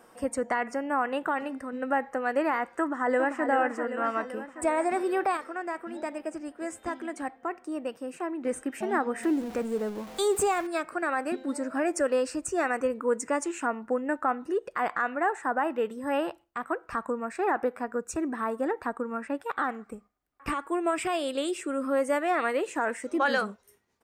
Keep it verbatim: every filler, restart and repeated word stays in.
দেখেছো তার জন্য অনেক অনেক ধন্যবাদ তোমাদের এত ভালোবাসা দেওয়ার জন্য আমাকে। যারা যারা ভিডিওটা এখনো দেখোনি তাদের কাছে রিকোয়েস্ট থাকলো ঝটপট গিয়ে দেখে এসো, আমি ডেসক্রিপশনে অবশ্যই লিঙ্কটা দিয়ে দেবো। এই যে আমি এখন আমাদের পুজোর ঘরে চলে এসেছি, আমাদের গোছগাছও সম্পূর্ণ কমপ্লিট আর আমরাও সবাই রেডি হয়ে এখন ঠাকুরমশাইয়ের অপেক্ষা করছি। ভাই গেল ঠাকুরমশাইকে আনতে, ঠাকুরমশাই এলেই শুরু হয়ে যাবে আমাদের সরস্বতী পুজো।